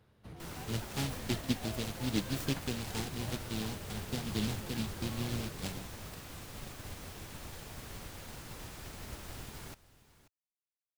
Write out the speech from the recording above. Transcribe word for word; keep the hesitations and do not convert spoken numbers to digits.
La France occupe aujourd'hui le dix-septième rang européen en termes de mortalité néonatale.